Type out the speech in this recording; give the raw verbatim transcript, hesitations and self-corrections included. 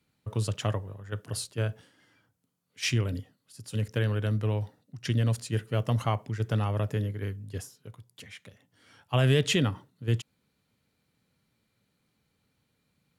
jako začarou, jo, že prostě šílený. Prostě co některým lidem bylo učiněno v církvi, já tam chápu, že ten návrat je někdy děs, jako těžký. Ale většina, většina